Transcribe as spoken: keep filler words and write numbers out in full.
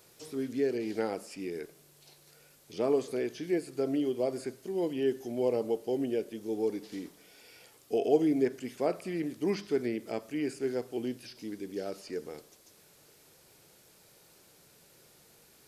Vjere i nacije. Žalosna je činjenica da mi u dvadeset prvom vijeku moramo pominjati i govoriti o ovim neprihvatljivim društvenim, a prije svega političkim devijacijama.